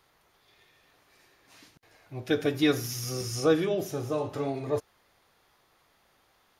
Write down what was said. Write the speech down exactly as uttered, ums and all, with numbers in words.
Вот это дед завелся, завтра он рас...